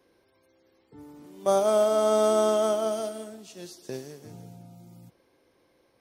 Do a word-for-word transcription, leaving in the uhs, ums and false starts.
Manchester.